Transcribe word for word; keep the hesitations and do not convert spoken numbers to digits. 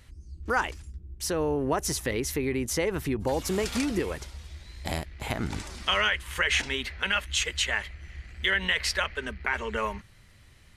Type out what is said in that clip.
Right. So what's-his-face figured he'd save a few bolts and make you do it. Ahem. All right, fresh meat. Enough chit-chat. You're next up in the Battle Dome.